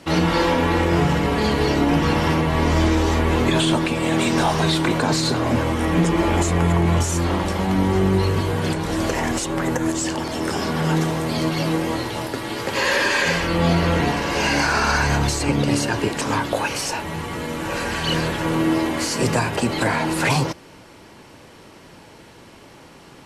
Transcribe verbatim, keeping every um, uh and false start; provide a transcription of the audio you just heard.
Eu só queria lhe dar uma explicação. Uma explicação. Uma explicação. Você quer saber de uma coisa? Se daqui pra frente